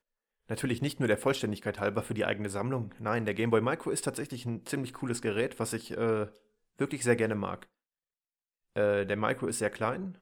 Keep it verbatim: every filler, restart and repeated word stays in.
Natürlich nicht nur der Vollständigkeit halber für die eigene Sammlung. Nein, der Game Boy Micro ist tatsächlich ein ziemlich cooles Gerät, was ich äh, wirklich sehr gerne mag. Äh, der Micro ist sehr klein,